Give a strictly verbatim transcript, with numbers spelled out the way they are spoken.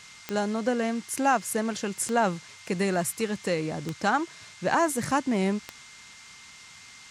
לענוד עליהם צלב, סמל של צלב, כדי להסתיר את יהדותם, ואז אחד מהם